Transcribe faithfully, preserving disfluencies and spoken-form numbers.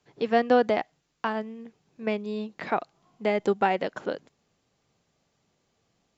even though there aren't many crowd there to buy the clothes